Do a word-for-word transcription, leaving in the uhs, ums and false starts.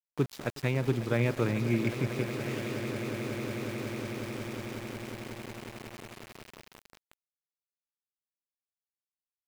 कुछ अच्छाइयाँ, कुछ बुराइयाँ तो रहेंगी।